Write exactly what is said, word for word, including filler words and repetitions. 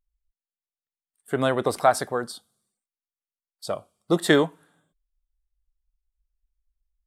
Familiar with those classic words? So, Luke two,